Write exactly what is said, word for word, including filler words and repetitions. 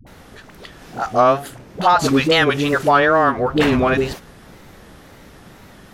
of possibly damaging your firearm or getting one of these